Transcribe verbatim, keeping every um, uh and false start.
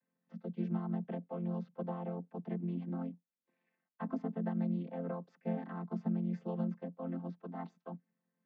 Totiž máme pre poľnohospodárov potrebný hnoj. Ako sa teda mení európske a ako sa mení slovenské poľnohospodárstvo?